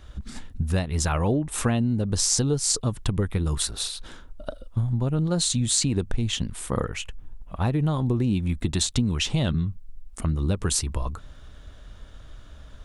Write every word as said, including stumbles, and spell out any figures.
That is our old friend, the bacillus of tuberculosis. Uh, but unless you see the patient first, I do not believe you could distinguish him from the leprosy bug.